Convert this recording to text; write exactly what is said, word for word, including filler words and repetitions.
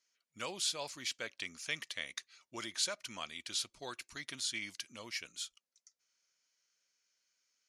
No self-respecting think tank would accept money to support preconceived notions.